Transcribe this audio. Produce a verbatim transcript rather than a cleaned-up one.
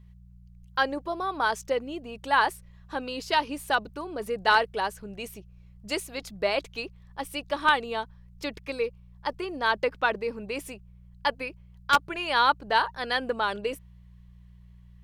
ਅਨੁਪਮਾ ਮਾਸਟਰਨੀ ਦੀ class ਹਮੇਸ਼ਾ ਹੀ ਸਭ ਤੋਂ ਮਜ਼ੇਦਾਰ ਕਲਾਸ ਹੁੰਦੀ ਸੀ ਜਿਸ ਵਿੱਚ ਬੈਠ ਕੇ ਅਸੀਂ ਕਹਾਣੀਆਂ, ਚੁਟਕਲੇ ਅਤੇ ਨਾਟਕ ਪੜ੍ਹਦੇ ਹੁੰਦੇ ਸੀ ਅਤੇ ਆਪਣੇ ਆਪ ਦਾ ਆਨੰਦ ਮਾਣਦੇ।